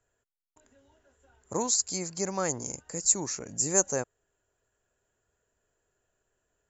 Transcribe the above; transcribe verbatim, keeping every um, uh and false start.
русские в германии катюша девятое